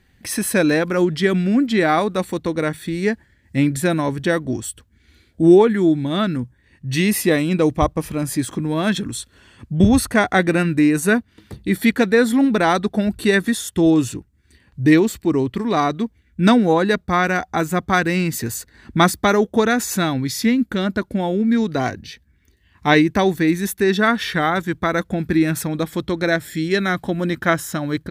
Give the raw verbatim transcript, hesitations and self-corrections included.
que se celebra o Dia Mundial da Fotografia em dezenove de agosto. O olho humano, disse ainda o Papa Francisco no Ângelus, busca a grandeza e fica deslumbrado com o que é vistoso. Deus, por outro lado, não olha para as aparências, mas para o coração e se encanta com a humildade. Aí talvez esteja a chave para a compreensão da fotografia na comunicação